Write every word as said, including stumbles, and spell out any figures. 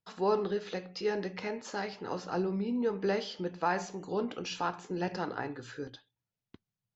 Auch wurden reflektierende Kennzeichen aus Aluminiumblech mit weißem Grund und schwarzen Lettern eingeführt.